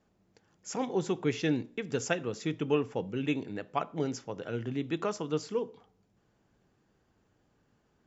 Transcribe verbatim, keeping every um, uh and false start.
Some also question if the site was suitable for building in apartments for the elderly because of the slope.